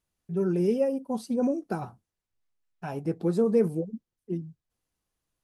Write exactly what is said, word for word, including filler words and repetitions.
leia e consiga montar. Aí depois eu devolvo.